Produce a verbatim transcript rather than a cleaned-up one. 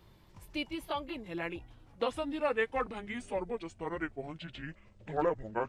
स्थिति संगीन हेलाणी। दशंधीर रेकर्ड भांगी सर्वोच्च स्तर में पहुंची धला भंगा